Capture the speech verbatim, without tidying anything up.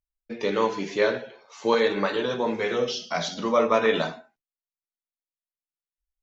El presidente no oficial fue el mayor de bomberos Asdrúbal Varela.